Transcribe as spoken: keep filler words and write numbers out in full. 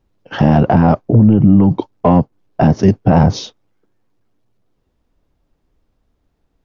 Had I only looked up as it passed!